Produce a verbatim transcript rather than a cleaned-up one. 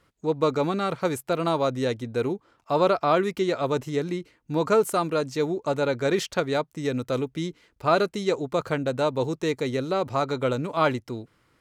ಒಬ್ಬ ಗಮನಾರ್ಹ ವಿಸ್ತರಣಾವಾದಿಯಾಗಿದ್ದರು, ಅವರ ಆಳ್ವಿಕೆಯ ಅವಧಿಯಲ್ಲಿ ಮೊಘಲ್ ಸಾಮ್ರಾಜ್ಯವು ಅದರ ಗರಿಷ್ಠ ವ್ಯಾಪ್ತಿಯನ್ನು ತಲುಪಿ ಭಾರತೀಯ ಉಪಖಂಡದ ಬಹುತೇಕ ಎಲ್ಲಾ ಭಾಗಗಳನ್ನು ಆಳಿತು.